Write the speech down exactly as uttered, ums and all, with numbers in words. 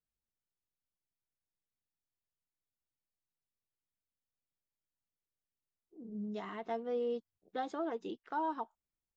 Dạ tại vì đa số là chỉ có học